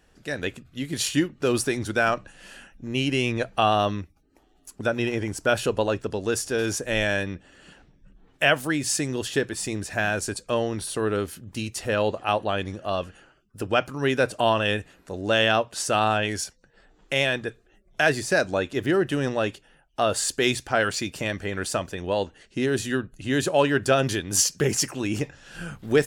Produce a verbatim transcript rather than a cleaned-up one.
again, they could, you could shoot those things without needing um, without needing anything special. But like the ballistas, and every single ship, it seems, has its own sort of detailed outlining of the weaponry that's on it, the layout, size, and as you said, like if you were doing like a space piracy campaign or something, well, here's your here's all your dungeons basically with